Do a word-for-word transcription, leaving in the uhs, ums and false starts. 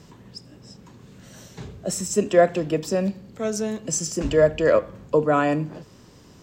Where's this? Assistant Director Gibson. Present. Assistant Director o- O'Brien.